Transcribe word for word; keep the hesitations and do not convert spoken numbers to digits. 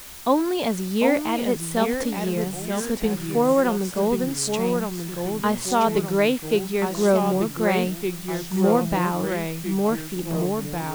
Only as year Only added as itself year to added year, itself slipping to forward on the golden string, I saw the gray figure grow more gray, more bowed, more feeble.